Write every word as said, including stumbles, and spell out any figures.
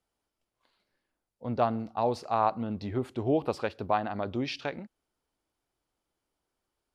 Und dann ausatmen, die Hüfte hoch, das rechte Bein einmal durchstrecken.